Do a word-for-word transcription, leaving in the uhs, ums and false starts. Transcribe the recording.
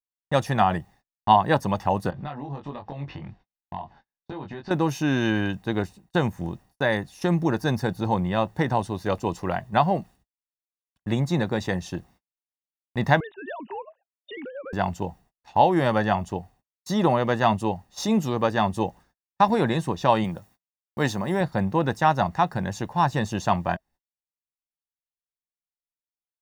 要去哪里啊？要怎么调整？那如何做到公平啊？所以我觉得这都是这个政府在宣布了政策之后，你要配套措施要做出来，然后邻近的各县市，你台北市这样做，桃园要不要这样做？基隆要不要这样做？新竹要不要这样做？它会有连锁效应的。为什么？因为很多的家长他可能是跨县市上班，